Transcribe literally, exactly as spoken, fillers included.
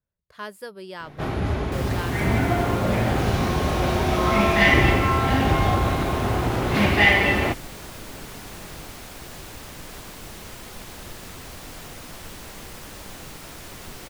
ꯊꯥꯖꯕ ꯌꯥꯕ